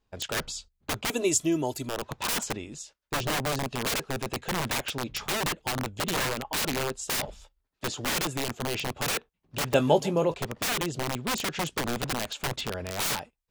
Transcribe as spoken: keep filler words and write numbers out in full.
transcripts. But given these new multimodal capacities, there's no reason theoretically that they couldn't have actually trained it on the video and audio itself. This would, as the information put it, give them multimodal capabilities many researchers believe are the next frontier in A I.